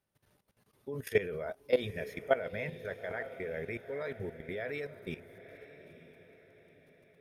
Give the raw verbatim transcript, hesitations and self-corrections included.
Conserva eines i paraments de caràcter agrícola i mobiliari antic.